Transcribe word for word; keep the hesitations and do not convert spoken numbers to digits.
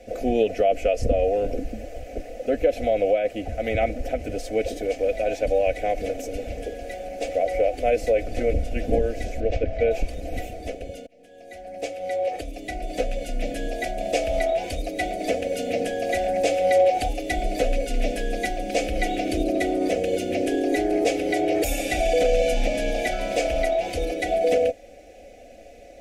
cool drop shot style worm. They're catching them on the wacky. I mean, I'm tempted to switch to it, but I just have a lot of confidence in the drop shot. Nice, like two and three quarters, just real thick fish.